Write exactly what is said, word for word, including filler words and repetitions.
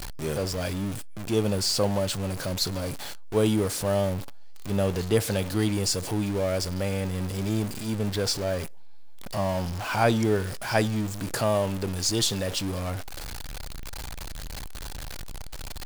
Yeah. Because, like, you've given us so much when it comes to, like, where you are from, you know, the different ingredients of who you are as a man, and, and even just, like, um, how you're, how you've become the musician that you are.